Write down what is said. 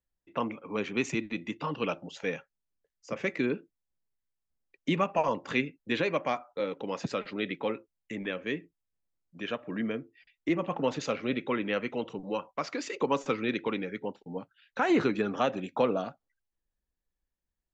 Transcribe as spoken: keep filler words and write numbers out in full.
détendre, ouais, je vais essayer de détendre l'atmosphère. Ça fait que il va pas entrer, déjà il va pas euh, commencer sa journée d'école énervé, déjà pour lui-même, et il va pas commencer sa journée d'école énervé contre moi. Parce que s'il commence sa journée d'école énervé contre moi, quand il reviendra de l'école là,